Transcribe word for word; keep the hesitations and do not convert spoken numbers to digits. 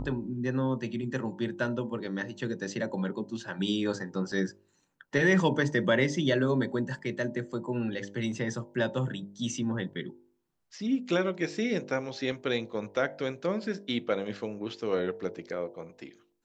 te, ya no te quiero interrumpir tanto porque me has dicho que te vas a ir a comer con tus amigos, entonces te dejo, pues, ¿te parece? Y ya luego me cuentas qué tal te fue con la experiencia de esos platos riquísimos del Perú. Sí, claro que sí, estamos siempre en contacto entonces y para mí fue un gusto haber platicado contigo.